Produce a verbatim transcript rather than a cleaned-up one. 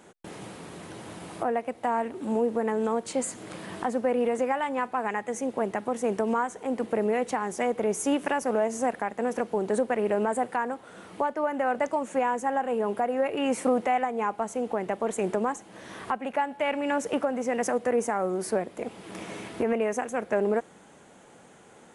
Hola, ¿qué tal? Muy buenas noches. A Supergiros llega la ñapa, gánate cincuenta por ciento más en tu premio de chance de tres cifras. Solo debes acercarte a nuestro punto de Supergiros más cercano o a tu vendedor de confianza en la región Caribe y disfruta de la ñapa cincuenta por ciento más. Aplican términos y condiciones autorizados. Suerte. Bienvenidos al sorteo número